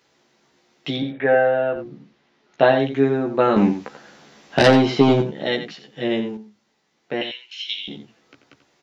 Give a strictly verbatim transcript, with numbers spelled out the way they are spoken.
Tiger Tigerbalm Hygin X and Pansy